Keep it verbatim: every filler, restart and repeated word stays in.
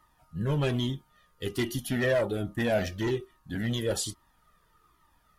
Nomani était titulaire d'un Ph.D. de l'université.